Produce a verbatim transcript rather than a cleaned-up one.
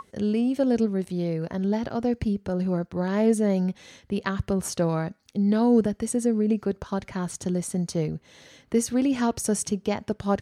leave a little review and let other people who are browsing the Apple Store know that this is a really good podcast to listen to. This really helps us to get the podcast